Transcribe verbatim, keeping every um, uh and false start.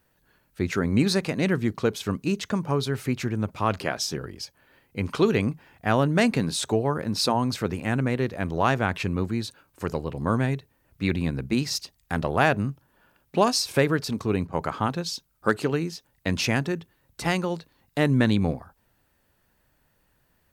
featuring music and interview clips from each composer featured in the podcast series, including Alan Menken's score and songs for the animated and live-action movies For the Little Mermaid, Beauty and the Beast, and Aladdin, plus favorites including Pocahontas, Hercules, Enchanted, Tangled, and many more.